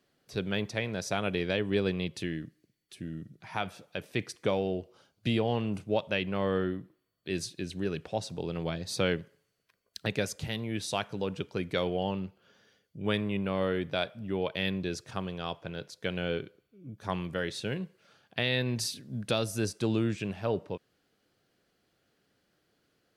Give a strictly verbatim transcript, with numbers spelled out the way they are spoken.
to maintain their sanity, they really need to to have a fixed goal beyond what they know is is really possible in a way. So I guess, can you psychologically go on when you know that your end is coming up and it's going to come very soon? And does this delusion help?